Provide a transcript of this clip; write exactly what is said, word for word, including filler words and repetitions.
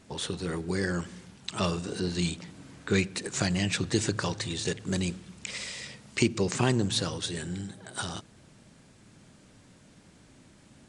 Also, they're aware of the great financial difficulties that many people find themselves in. Uh,